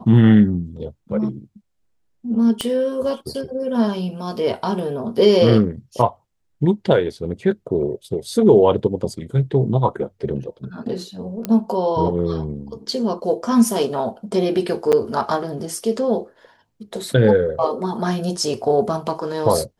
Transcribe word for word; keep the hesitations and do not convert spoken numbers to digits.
うん、やっぱまあ、り。まあ、10月ぐらいまであるので、うん。あ、みたいですよね。結構、そう、すぐ終わると思ったんですけど、意外と長くやってるんだと思っなんでて。すよ。なんか、うこん。っちはこう関西のテレビ局があるんですけど、えっと、そこええ、は、まあ、毎日こう万博の様子はい。